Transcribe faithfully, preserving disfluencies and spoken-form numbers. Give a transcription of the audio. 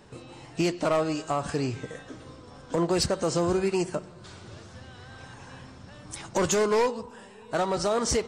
ये तरावी आखिरी है। उनको इसका तसव्वुर भी नहीं था। और जो लोग रमजान से